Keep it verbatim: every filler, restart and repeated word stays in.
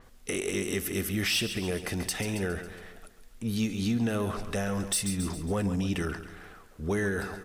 if if you're shipping a container, you you know down to one meter where